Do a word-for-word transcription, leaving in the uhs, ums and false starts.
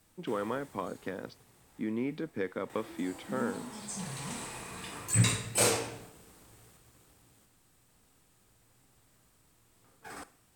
Enjoy my podcast, you need to pick up a few terms.